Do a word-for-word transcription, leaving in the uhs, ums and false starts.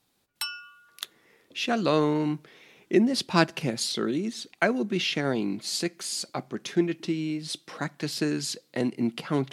Shalom. In this podcast series, I will be sharing six opportunities, practices, and encounters